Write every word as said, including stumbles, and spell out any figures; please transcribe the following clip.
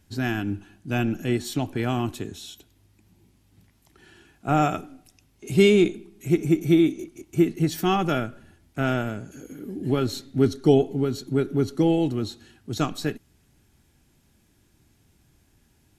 than, than a sloppy artist. Uh, he, he, he, he, his father uh, was, was, was, was, was galled, was, was upset.